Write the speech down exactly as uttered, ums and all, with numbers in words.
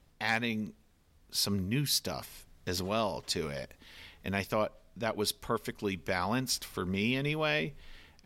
adding some new stuff as well to it. And I thought that was perfectly balanced for me anyway.